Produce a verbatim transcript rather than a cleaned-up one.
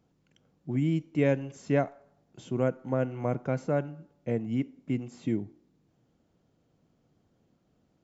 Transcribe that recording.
Wee Tian Siak Suratman Markasan and Yip Pin Xiu